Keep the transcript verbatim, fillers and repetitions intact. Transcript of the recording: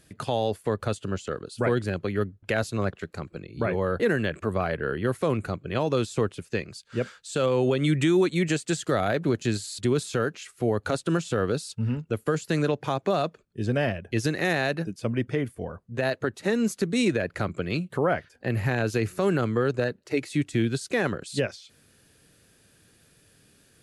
call for customer service. Right. For example, your gas and electric company, right. your internet provider, your phone company, all those sorts of things. Yep. So when you do what you just described, which is do a search for customer service, mm-hmm. the first thing that'll pop up is an ad. Is an ad that somebody paid for. That pretends to be that company. Correct. And has a phone number that takes you to the scammers. Yes.